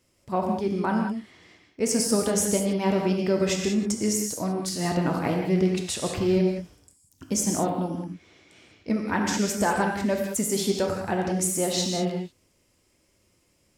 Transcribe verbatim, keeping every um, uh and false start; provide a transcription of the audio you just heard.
brauchen jeden Mann, ist es so, dass Danny mehr oder weniger überstimmt ist und er dann auch einwilligt, okay, ist in Ordnung. Im Anschluss daran knöpft sie sich jedoch allerdings sehr schnell